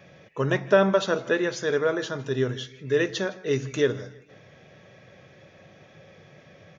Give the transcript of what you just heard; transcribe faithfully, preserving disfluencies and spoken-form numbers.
Conecta ambas arterias cerebrales anteriores, derecha e izquierda.